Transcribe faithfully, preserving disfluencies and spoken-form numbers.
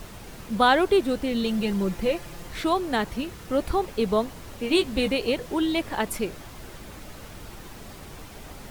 বারোটি জ্যোতির্লিঙ্গের মধ্যে সোমনাথই প্রথম এবং ঋগ্বেদে এর উল্লেখ আছে।